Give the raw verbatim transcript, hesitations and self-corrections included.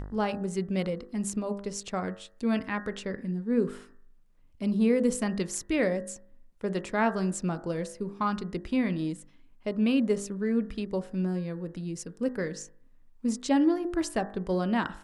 Light was admitted and smoke discharged through an aperture in the roof. And here the scent of spirits, for the traveling smugglers who haunted the Pyrenees had made this rude people familiar with the use of liquors, was generally perceptible enough